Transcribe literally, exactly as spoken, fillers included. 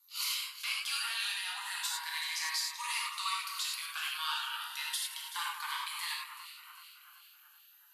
Penkkilöilijöiden ja urheilusarkkaiden lisäksi urheilutoimitukset ympäri maailman on tietysti tarkkana etelä